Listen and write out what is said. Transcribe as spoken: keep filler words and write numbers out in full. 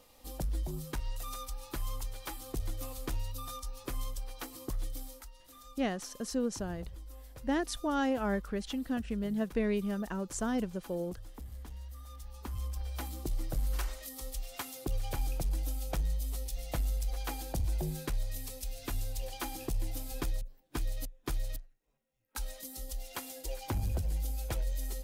Yes, a suicide. That's why our Christian countrymen have buried him outside of the fold.